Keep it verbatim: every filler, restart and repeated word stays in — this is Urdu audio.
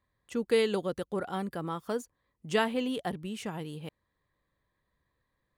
چونکہ لغت قرآن کا ماخذ جاہلی عربی شاعری ہے ۔